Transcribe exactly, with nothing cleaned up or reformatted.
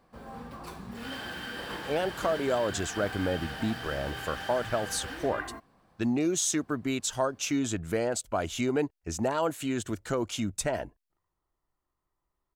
And cardiologists recommended Beat Brand for heart health support. The new SuperBeets Heart Chews Advanced by Human is now infused with Co Q ten.